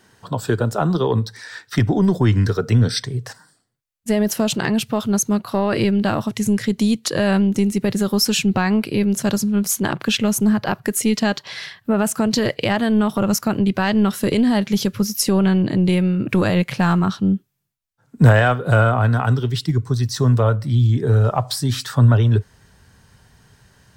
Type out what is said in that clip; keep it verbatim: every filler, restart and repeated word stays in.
auch noch für ganz andere und viel beunruhigendere Dinge steht. Sie haben jetzt vorher schon angesprochen, dass Macron eben da auch auf diesen Kredit, ähm, den sie bei dieser russischen Bank eben zweitausendfünfzehn abgeschlossen hat, abgezielt hat. Aber was konnte er denn noch oder was konnten die beiden noch für inhaltliche Positionen in dem Duell klar machen? Naja, äh, eine andere wichtige Position war die äh, Absicht von Marine Le